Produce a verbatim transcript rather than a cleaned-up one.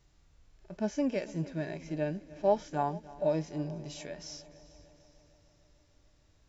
A person gets into an accident falls down or is in distress